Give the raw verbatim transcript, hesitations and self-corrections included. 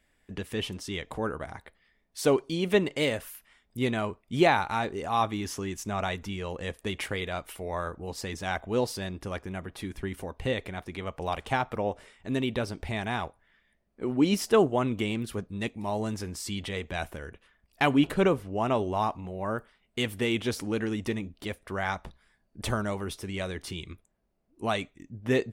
deficiency at quarterback. So even if, you know, yeah, I, obviously it's not ideal if they trade up for, we'll say, Zach Wilson to like the number two, three, four pick and have to give up a lot of capital, and then he doesn't pan out. We still won games with Nick Mullins and C J Beathard, and we could have won a lot more if they just literally didn't gift wrap turnovers to the other team. Like, the,